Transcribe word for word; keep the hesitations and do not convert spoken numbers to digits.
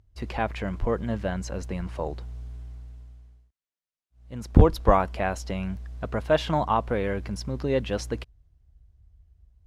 to capture important events as they unfold. In sports broadcasting, a professional operator can smoothly adjust the